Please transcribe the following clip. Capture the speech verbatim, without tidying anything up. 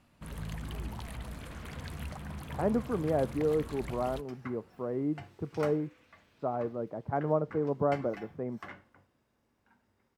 Kind of for me, I feel like LeBron would be afraid to play. So I like I kind of want to say LeBron, but at the same time.